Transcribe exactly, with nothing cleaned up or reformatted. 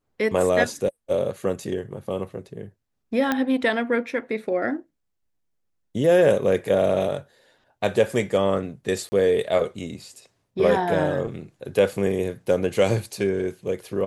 My It's def last uh, frontier, my final frontier. Yeah, have you done a road trip before? Yeah, yeah, like uh I've definitely gone this way out east. Like Yeah. um I definitely have done the drive to like through